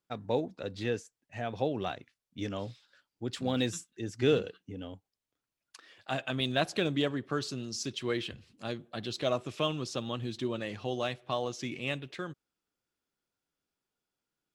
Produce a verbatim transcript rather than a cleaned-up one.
uh, both, or just have whole life? You know, which one is, is good, you know? I, I mean, that's going to be every person's situation. I, I just got off the phone with someone who's doing a whole life policy and a term